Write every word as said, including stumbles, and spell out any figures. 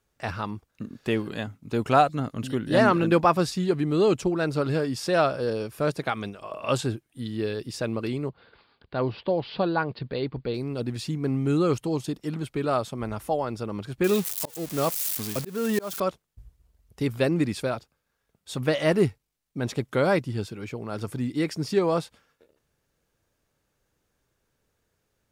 af ham. Det er jo, ja, det er jo klart, når, undskyld. Ja, ja, men det er jo bare for at sige, og vi møder jo to landshold her, især øh, første gang, men også i, øh, i San Marino, der jo står så langt tilbage på banen, og det vil sige, at man møder jo stort set elleve spillere, som man har foran sig, når man skal spille og åbne op. Præcis. Og det ved I også godt. Det er vanvittigt svært. Så hvad er det, man skal gøre i de her situationer? Altså, fordi Eriksen siger jo også,